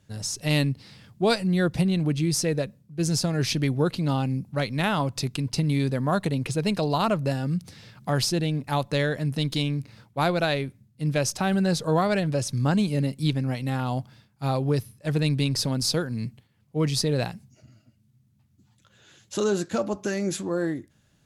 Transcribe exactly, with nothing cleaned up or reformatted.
And what, in your opinion, would you say that business owners should be working on right now to continue their marketing? Because I think a lot of them are sitting out there and thinking, why would I invest time in this? Or why would I invest money in it even right now uh, with everything being so uncertain? What would you say to that? So there's a couple things where